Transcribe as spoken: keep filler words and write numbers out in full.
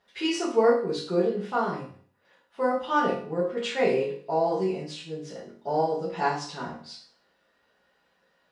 Piece of work was good and fine, for upon it were portrayed all the instruments and all the pastimes.